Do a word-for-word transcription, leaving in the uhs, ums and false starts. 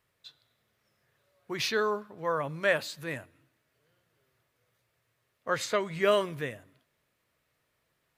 We sure were a mess then. Or so young then.